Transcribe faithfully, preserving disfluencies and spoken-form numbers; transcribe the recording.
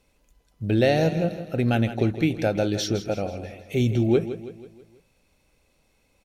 Blair rimane colpita dalle sue parole e i due